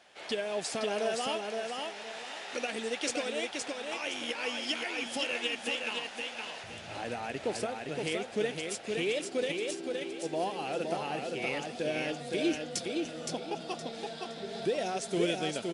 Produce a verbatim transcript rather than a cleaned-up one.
Offside er det da. Men det er heller ikke skåring. Ai, ai, ai, for en redning da. Nei, det er ikke offside. Det er helt korrekt. Helt korrekt. Og da er dette her helt vilt. Det er stor redning da.